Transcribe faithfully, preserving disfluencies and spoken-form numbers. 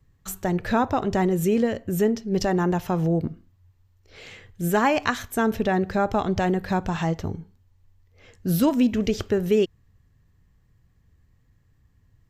Dein Körper und deine Seele sind miteinander verwoben. Sei achtsam für deinen Körper und deine Körperhaltung. So wie du dich bewegst,